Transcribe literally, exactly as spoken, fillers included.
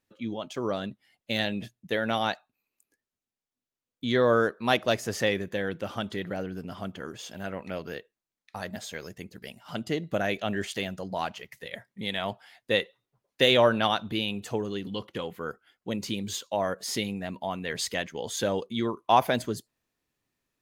you want to run, and they're not. Your Mike likes to say that they're the hunted rather than the hunters, and I don't know that I necessarily think they're being hunted, but I understand the logic there. You know, that they are not being totally looked over when teams are seeing them on their schedule. So your offense was